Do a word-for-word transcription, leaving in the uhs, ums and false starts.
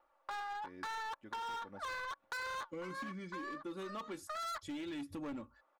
Eh, yo creo que lo conoces. Ah, sí, sí, sí. Entonces, no, pues, sí, listo, bueno.